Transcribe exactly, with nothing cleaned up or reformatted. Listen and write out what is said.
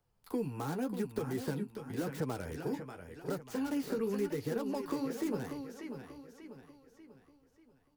को मानवयुक्त मिशन लक्ष्यमा रहेको र चाँडै सुरु हुने देखेर म खुसी भएँ।